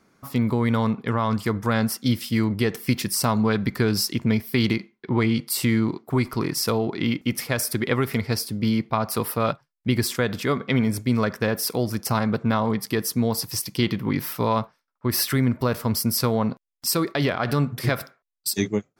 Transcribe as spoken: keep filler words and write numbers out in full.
Thing going on around your brands if you get featured somewhere, because it may fade away too quickly. So it, it has to be, everything has to be part of a bigger strategy. I mean, it's been like that all the time, but now it gets more sophisticated with uh, with streaming platforms and so on. So yeah, I don't have